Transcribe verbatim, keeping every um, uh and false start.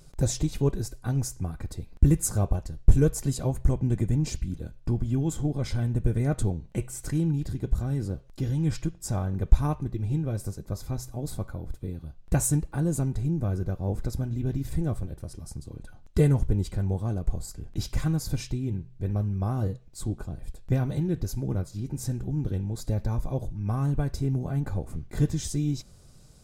Das Stichwort ist Angstmarketing. Blitzrabatte, plötzlich aufploppende Gewinnspiele, dubios hoch erscheinende Bewertungen, extrem niedrige Preise, geringe Stückzahlen gepaart mit dem Hinweis, dass etwas fast ausverkauft wäre. Das sind allesamt Hinweise darauf, dass man lieber die Finger von etwas lassen sollte. Dennoch bin ich kein Moralapostel. Ich kann es verstehen, wenn man mal zugreift. Wer am Ende des Monats jeden Cent umdrehen muss, der darf auch mal bei Temu einkaufen. Kritisch sehe ich